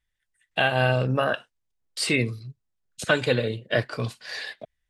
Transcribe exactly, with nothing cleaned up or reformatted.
Eh, ma sì, anche lei, ecco.